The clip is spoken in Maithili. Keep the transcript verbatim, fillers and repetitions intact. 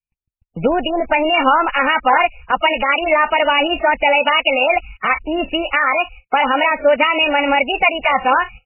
दू दिन पहिने हम अहाँ पर अपन गाड़ी लापरवाही सँ चलैबाक लेल आ ई सी आर पर हमरा सोझा में मनमर्जी तरीका सँ